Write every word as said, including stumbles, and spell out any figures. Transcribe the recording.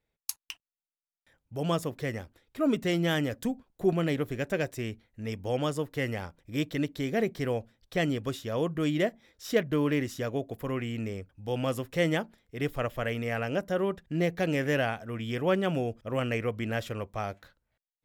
Bomas of Kenya kilomita inyanya tu kuma Nairobi gatagati ni Bomas of Kenya. Giki ni kigarikiro kia nyimbo cia unduire cia nduriri cia guku bururi-ini. Bomas of Kenya iri barabara-ini ya Lang'ata Road na ikang'ethera rurie rwa nyamu rwa Nairobi National Park.